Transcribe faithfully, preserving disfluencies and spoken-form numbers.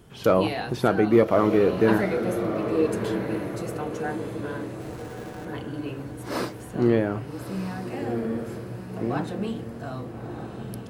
So yeah, it's not so, a big deal if I don't get dinner. I figured this would be good to keep it just on track with my, my eating and stuff. So yeah. We'll see how it goes. A bunch of meat, though.